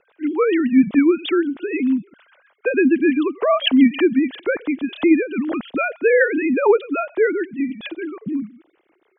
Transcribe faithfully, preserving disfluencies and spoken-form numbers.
Why are you doing certain things? That individual across from you should be expecting to see that, and once it's not there, they know it's not there, they're using it.